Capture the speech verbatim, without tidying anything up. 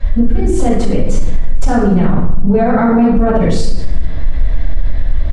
The prince said to it, "Tell me now, where are my brothers?"